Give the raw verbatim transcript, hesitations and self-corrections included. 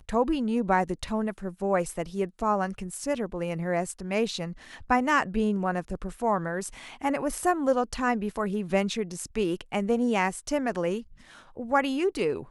Toby knew by the tone of her voice that he had fallen considerably in her estimation by not being one of the performers, and it was some little time before he ventured to speak, and then he asked timidly, "What do you do?"